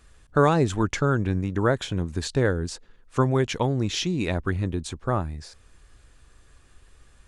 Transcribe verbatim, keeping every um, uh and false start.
Her eyes were turned in the direction of the stairs, from which only she apprehended surprise.